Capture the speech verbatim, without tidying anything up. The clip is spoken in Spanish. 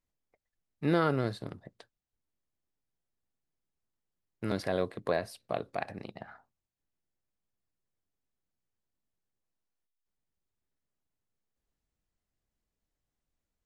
No, no es un objeto. No es algo que puedas palpar ni nada.